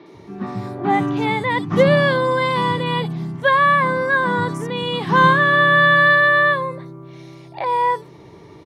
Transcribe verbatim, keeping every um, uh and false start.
What can I do when it follows me home?